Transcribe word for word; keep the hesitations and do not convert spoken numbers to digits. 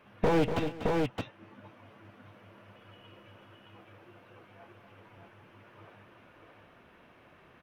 eight, eight.